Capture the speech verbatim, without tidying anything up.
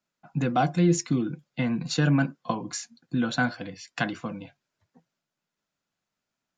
The Buckley School en Sherman Oaks, Los Ángeles, California.